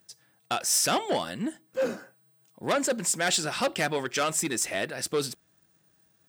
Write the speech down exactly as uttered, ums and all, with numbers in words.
Uh, someone runs up and smashes a hubcap over John Cena's head. I suppose it's